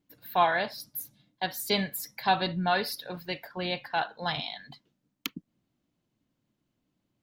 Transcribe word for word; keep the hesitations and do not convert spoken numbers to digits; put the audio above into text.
forests have since covered most of the clear-cut land.